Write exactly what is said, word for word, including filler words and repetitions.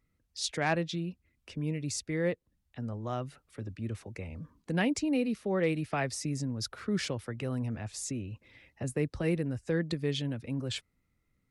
strategy, community spirit, and the love for the beautiful game. The nineteen eighty-four eighty-five season was crucial for Gillingham F C as they played in the third division of English